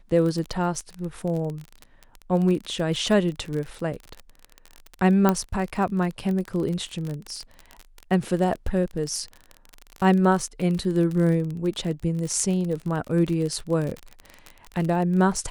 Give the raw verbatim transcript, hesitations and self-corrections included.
there was a task to perform, on which I shuddered to reflect. I must pack up my chemical instruments, and for that purpose I must enter the room which had been the scene of my odious work, and I must